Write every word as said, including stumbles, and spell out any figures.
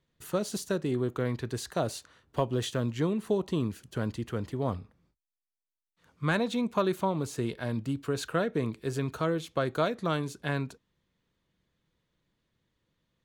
The first study we're going to discuss published on June fourteenth, twenty twenty-one. Managing polypharmacy and deprescribing is encouraged by guidelines and